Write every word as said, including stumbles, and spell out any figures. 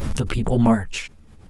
The People March.